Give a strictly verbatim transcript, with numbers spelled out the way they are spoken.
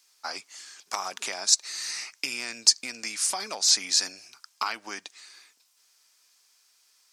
podcast. And in the final season, I would